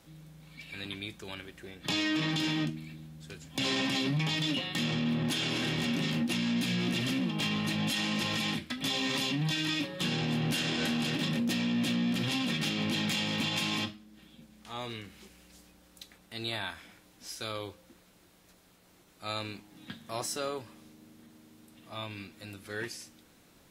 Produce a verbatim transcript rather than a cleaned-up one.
and then you mute the one in between. So it's um and yeah, so um also um in the verse